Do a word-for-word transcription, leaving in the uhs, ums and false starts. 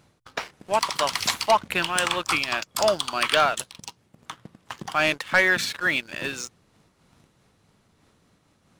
What the fuck am I looking at? Oh my god. My entire screen is...